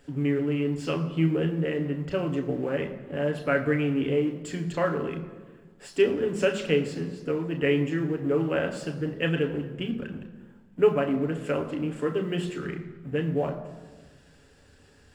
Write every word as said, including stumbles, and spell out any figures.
merely in some human and intelligible way, as by bringing the aid too tardily. Still, in such cases, though the danger would no less have been evidently deepened, nobody would have felt any further mystery than what